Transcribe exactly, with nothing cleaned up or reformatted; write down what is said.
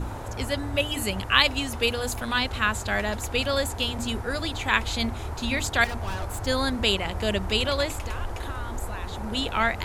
is amazing. I've used Betalist for my past startups. Betalist gains you early traction to your startup while it's still in beta. Go to betalist dot com slash we are